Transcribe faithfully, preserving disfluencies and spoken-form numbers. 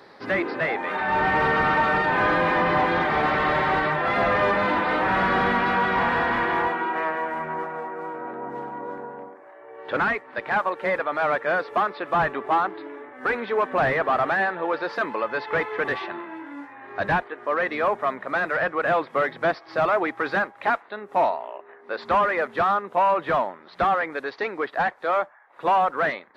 States Navy. Tonight, the Cavalcade of America, sponsored by DuPont, brings you a play about a man who was a symbol of this great tradition. Adapted for radio from Commander Edward Ellsberg's bestseller, we present Captain Paul, the story of John Paul Jones, starring the distinguished actor Claude Rains.